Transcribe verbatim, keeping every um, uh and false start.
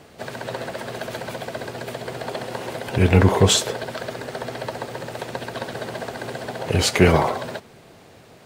Jednoduchost je skvělá.